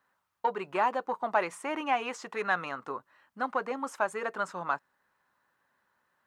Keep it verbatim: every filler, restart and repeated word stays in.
Obrigada por comparecerem a este treinamento. Não podemos fazer a transformação.